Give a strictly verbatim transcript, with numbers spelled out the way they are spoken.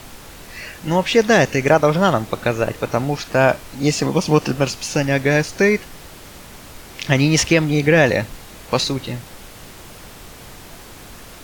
Ну вообще да, эта игра должна нам показать, потому что если мы посмотрим на расписание Ohio State, они ни с кем не играли, по сути.